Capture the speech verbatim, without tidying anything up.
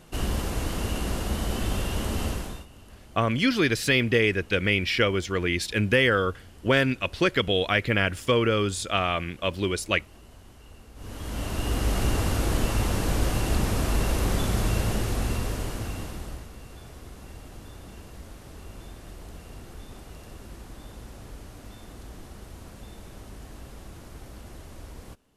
Um, usually the same day that the main show is released, and there, when applicable, I can add photos um, of Lewis, like...